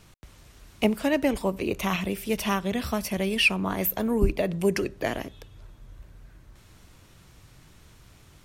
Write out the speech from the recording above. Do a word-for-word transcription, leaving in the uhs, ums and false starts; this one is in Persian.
امکان بالقوه تحریف یا تغییر خاطره شما از آن رویداد وجود دارد.